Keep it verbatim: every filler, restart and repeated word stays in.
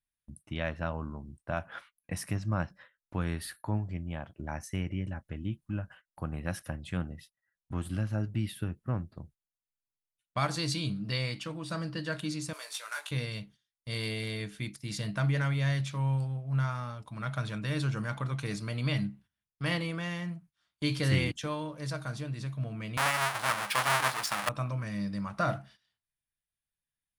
Tía, esa voluntad. Es que es más, puedes congeniar la serie, la película con esas canciones. ¿Vos las has visto de pronto? Parce, sí, de hecho, justamente ya aquí sí se menciona que eh, fifty Cent también había hecho una, como una canción de eso. Yo me acuerdo que es Many Men, Many Men, y que de Sí, hecho esa canción dice como Many Men, o sea, muchos hombres están tratándome de matar.